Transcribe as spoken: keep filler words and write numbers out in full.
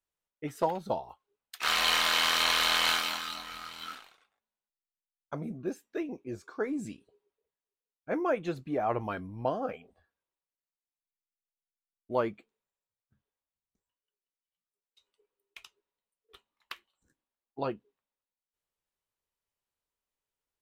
ไอ้Sawzall. I mean, this thing is crazy. I might just be out of my mind. Like, like,